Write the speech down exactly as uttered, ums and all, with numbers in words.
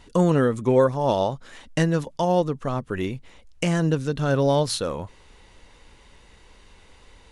owner of Gore Hall, and of all the property, and of the title also.